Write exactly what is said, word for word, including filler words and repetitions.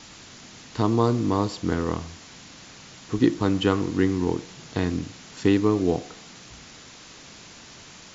Taman Mas Merah, Bukit Panjang Ring Road and Faber Walk